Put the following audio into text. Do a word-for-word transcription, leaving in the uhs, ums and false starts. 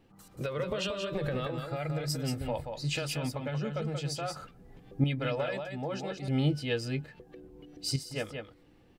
Добро пожаловать на канал Hard Reset Info. Сейчас я вам покажу, как на часах MiBraLite можно изменить язык системы.